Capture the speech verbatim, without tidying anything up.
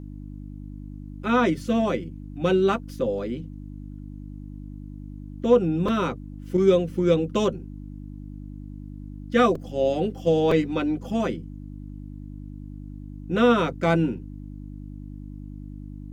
อ้ายซ้อยมันลักสอยต้นมากเฟืองเฟืองต้นเจ้าของคอยมันค่อยหน้ากัน